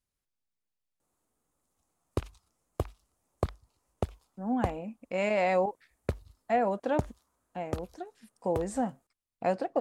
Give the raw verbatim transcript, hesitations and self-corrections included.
Não é. É, é, o- é outra, é outra coisa. É outra coisa.